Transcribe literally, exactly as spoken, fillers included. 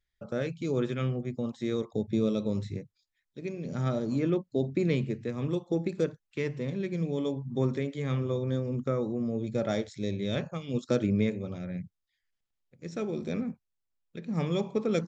पता है कि ओरिजिनल मूवी कौन सी है और कॉपी वाला कौन सी है। लेकिन हाँ, ये लोग कॉपी नहीं कहते, हम लोग कॉपी कर कहते हैं, लेकिन वो लोग बोलते हैं कि हम लोग ने उनका वो मूवी का राइट्स ले लिया है, हम उसका रीमेक बना रहे हैं, ऐसा बोलते हैं ना। लेकिन हम लोग को तो लगता